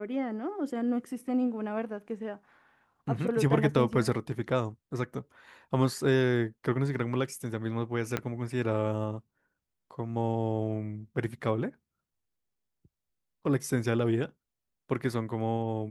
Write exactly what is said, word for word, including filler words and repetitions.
teoría, ¿no? O sea, no existe ninguna verdad que sea Ujú, sí, absoluta en porque la todo puede ciencia. ser ratificado. Exacto. Vamos, eh, creo que ni siquiera como la existencia misma puede ser como considerada como verificable o la existencia de la vida, porque son como